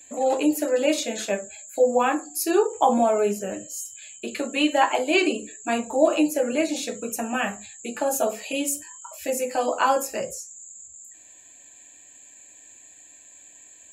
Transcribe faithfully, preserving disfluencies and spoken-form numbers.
go into relationship for one, two, or more reasons. It could be that a lady might go into a relationship with a man because of his physical outfit.